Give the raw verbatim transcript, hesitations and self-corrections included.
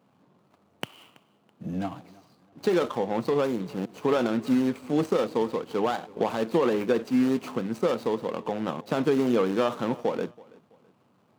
Nice。这个口红搜索引擎除了能基于肤色搜索之外，我还做了一个基于纯色搜索的功能。像最近有一个很火的